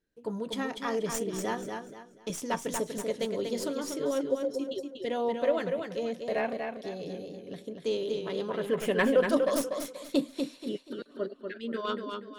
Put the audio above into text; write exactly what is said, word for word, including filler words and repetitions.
con mucha, con mucha agresividad, agresividad es la percepción que tengo, y eso no ha sido algo positivo, pero, pero, pero bueno, bueno, hay que esperar, esperar que la gente vayamos reflexionando todos y por el camino vamos.